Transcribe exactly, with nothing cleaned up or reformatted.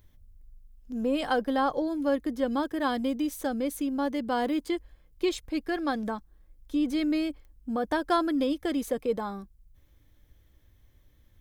में अगला होमवर्क जमा कराने दी समें सीमा दे बारे च किश फिकरमंद आं की जे में मता कम्म नेईं करी सके दा आं।